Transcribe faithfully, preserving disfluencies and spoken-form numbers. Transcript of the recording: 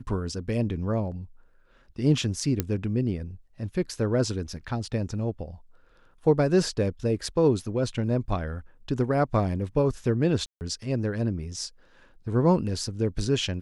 emperors abandoned Rome, the ancient seat of their dominion, and fixed their residence at Constantinople, for by this step they exposed the Western Empire to the rapine of both their ministers and their enemies. The remoteness of their position